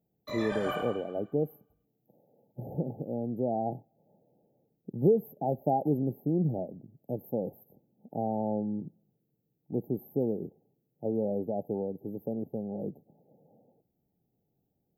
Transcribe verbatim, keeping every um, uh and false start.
Here it is. Oh, do I like this? And uh, this I thought was Machine Head at first, um, which is silly. I realized afterwards, because if anything, like,